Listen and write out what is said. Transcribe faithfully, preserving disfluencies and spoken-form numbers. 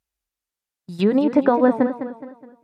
You need to go listen.